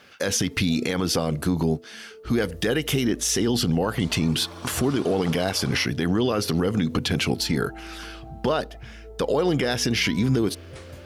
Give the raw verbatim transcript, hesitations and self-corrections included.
S A P, Amazon, Google, who have dedicated sales and marketing teams for the oil and gas industry. They realize the revenue potential is here. But the oil and gas industry, even though it's